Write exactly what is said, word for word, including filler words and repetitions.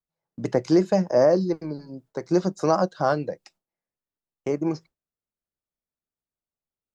بتكلفة أقل من تكلفة صناعتها عندك. هي دي